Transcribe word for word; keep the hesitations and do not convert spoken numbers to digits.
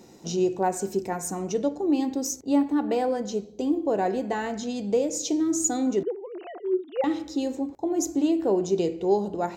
de classificação de documentos e a tabela de temporalidade e destinação de documentos de arquivo, como explica o diretor do arquivo